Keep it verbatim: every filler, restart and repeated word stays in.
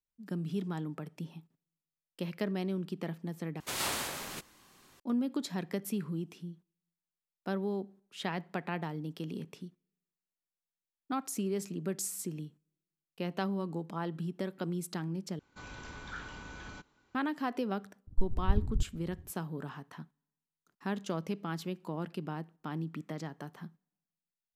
गंभीर मालूम पड़ती हैं, कहकर मैंने उनकी तरफ नजर डाली। उनमें कुछ हरकत सी हुई थी, पर वो शायद पटा डालने के लिए थी। नॉट सीरियसली बट सिली, कहता हुआ गोपाल भीतर कमीज टांगने चला। खाना खाते वक्त गोपाल कुछ विरक्त सा हो रहा था। हर चौथे पांचवें कौर के बाद पानी पीता जाता था।